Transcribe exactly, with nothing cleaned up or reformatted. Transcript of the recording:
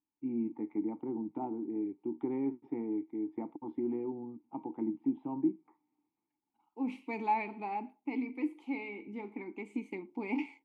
Y te quería preguntar, eh, ¿tú crees eh, que sea posible un apocalipsis zombie? Uy, pues la verdad, Felipe, es que yo creo que sí se puede.